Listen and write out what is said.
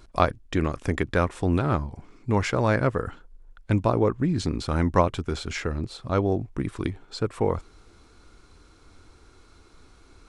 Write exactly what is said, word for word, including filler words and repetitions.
I do not think it doubtful now, nor shall I ever, and by what reasons I am brought to this assurance I will briefly set forth.